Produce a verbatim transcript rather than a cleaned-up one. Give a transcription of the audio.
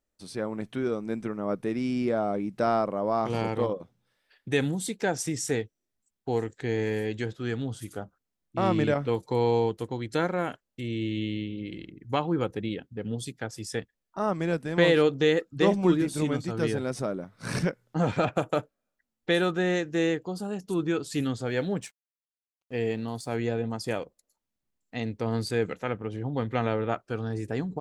O sea, un estudio donde entre una batería, guitarra, bajo, Claro. todo. De música sí sé, porque yo estudié música Ah, y mira. toco, toco guitarra y bajo y batería. De música sí sé, Ah, mira, tenemos pero de, de dos estudios sí no multiinstrumentistas en sabía. la sala. Pero de, de cosas de estudio sí no sabía mucho, eh, no sabía demasiado. Entonces, Bertale, pero sí es un buen plan, la verdad, pero necesitáis un